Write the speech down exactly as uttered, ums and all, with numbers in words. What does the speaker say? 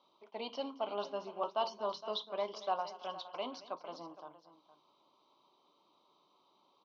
Es caracteritzen per les desigualtats dels dos parells d'ales transparents que presenten.